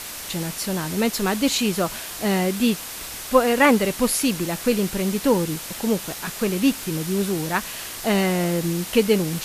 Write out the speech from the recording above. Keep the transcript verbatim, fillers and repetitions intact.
nazionale, ma insomma ha deciso eh, di rendere possibile a quegli imprenditori o comunque a quelle vittime di usura eh, che denunciano